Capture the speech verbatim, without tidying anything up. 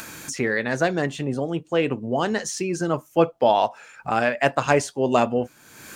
here. And as I mentioned, he's only played one season of football uh, at the high school level